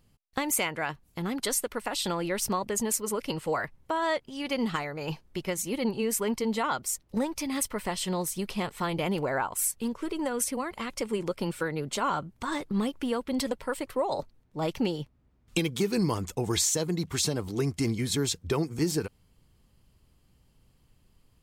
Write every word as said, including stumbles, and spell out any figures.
I'm Sandra, and I'm just the professional your small business was looking for. But you didn't hire me because you didn't use LinkedIn Jobs. LinkedIn has professionals you can't find anywhere else, including those who aren't actively looking for a new job, but might be open to the perfect role, like me. In a given month, over seventy percent of LinkedIn users don't visit